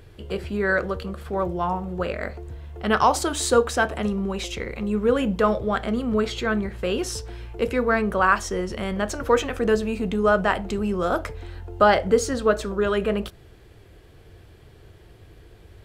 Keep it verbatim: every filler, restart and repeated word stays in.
if you're looking for long wear. And it also soaks up any moisture, and you really don't want any moisture on your face if you're wearing glasses. And that's unfortunate for those of you who do love that dewy look, but this is what's really gonna